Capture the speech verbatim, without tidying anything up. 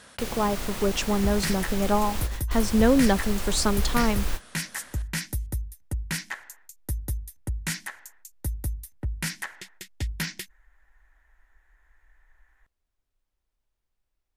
life of which one knows nothing at all, has known nothing for some time.